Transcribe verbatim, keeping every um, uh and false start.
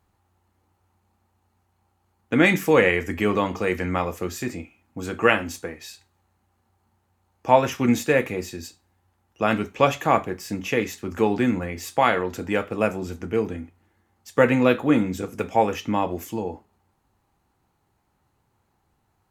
The main foyer of the Guild Enclave in Malifaux City was a grand space. Polished wooden staircases, lined with plush carpets and chased with gold inlay, spiraled to the upper levels of the building, spreading like wings over the polished marble floor.